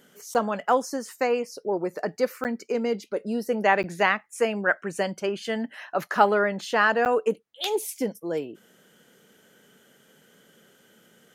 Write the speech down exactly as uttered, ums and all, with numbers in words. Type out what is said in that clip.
someone else's face or with a different image, but using that exact same representation of color and shadow, it instantly